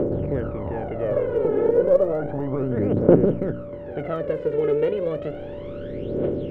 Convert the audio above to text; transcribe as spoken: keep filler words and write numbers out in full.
The contest is one of many launches.